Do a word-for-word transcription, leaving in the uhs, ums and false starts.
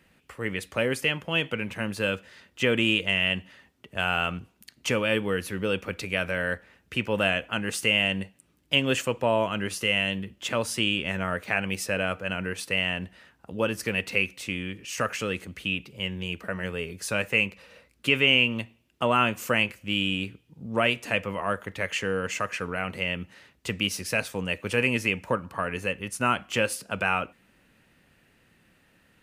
previous player standpoint, but in terms of Jody and um, Joe Edwards, we really put together people that understand English football, understand Chelsea and our academy setup, and understand what it's going to take to structurally compete in the Premier League. So I think giving, allowing Frank the right type of architecture or structure around him to be successful, Nick, which I think is the important part, is that it's not just about